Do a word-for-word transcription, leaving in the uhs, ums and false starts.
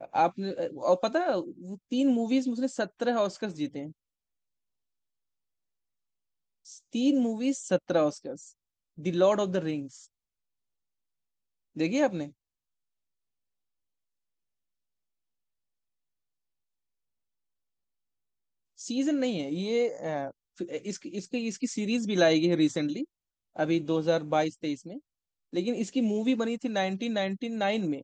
आपने और पता है वो तीन मूवीज में उसने सत्रह ऑस्कर्स जीते हैं। तीन मूवीज सत्रह Oscars. The Lord of the rings देखिए आपने। सीजन नहीं है ये अ, इसकी इसकी इसकी सीरीज भी लाई गई है रिसेंटली, अभी दो हज़ार बाईस तेईस में। लेकिन इसकी मूवी बनी थी नाइनटीन नाइनटी नाइन में,